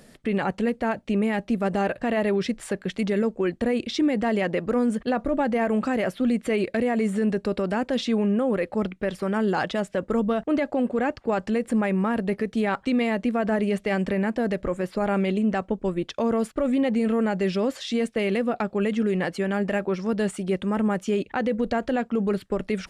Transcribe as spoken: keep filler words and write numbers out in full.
Prin atleta Timea Tivadar, care a reușit să câștige locul trei și medalia de bronz la proba de aruncare a suliței, realizând totodată și un nou record personal la această probă, unde a concurat cu atleți mai mari decât ea. Timea Tivadar este antrenată de profesoara Melinda Popovici Oros, provine din Rona de Jos și este elevă a Colegiului Național Dragoș Vodă Sighet Marmației. A debutat la clubul sportiv